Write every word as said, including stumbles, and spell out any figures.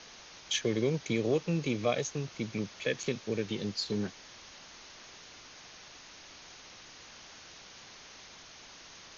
Entschuldigung, die roten, die weißen, die Blutplättchen oder die Enzyme?